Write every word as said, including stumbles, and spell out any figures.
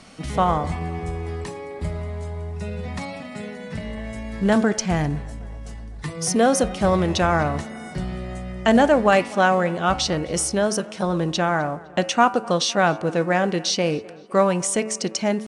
fall. Number ten. Snows of Kilimanjaro. Another white flowering option is Snows of Kilimanjaro, a tropical shrub with a rounded shape, growing six to ten